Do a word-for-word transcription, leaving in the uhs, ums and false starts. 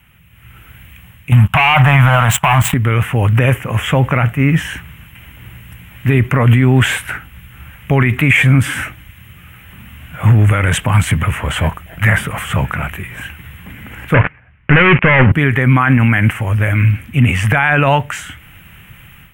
In part, they were responsible for the death of Socrates. They produced politicians who were responsible for the death of Socrates. So Plato built a monument for them in his dialogues.